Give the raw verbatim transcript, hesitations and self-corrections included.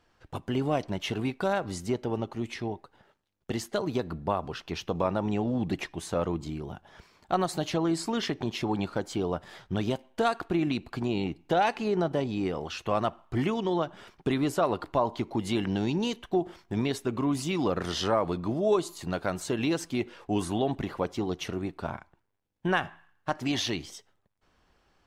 Поплевать на червяка, вздетого на крючок. Пристал я к бабушке, чтобы она мне удочку соорудила. Она сначала и слышать ничего не хотела, но я так прилип к ней, так ей надоел, что она плюнула, привязала к палке кудельную нитку, вместо грузила ржавый гвоздь, на конце лески узлом прихватила червяка. «На, отвяжись!»